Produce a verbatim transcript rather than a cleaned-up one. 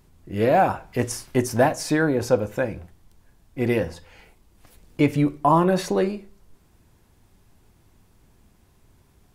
Yeah, it's, it's that serious of a thing. It is. If you honestly